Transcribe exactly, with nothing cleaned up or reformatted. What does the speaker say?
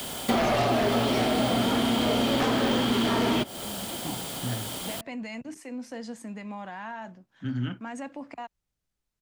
Dependendo se não seja assim demorado, Uhum. mas é porque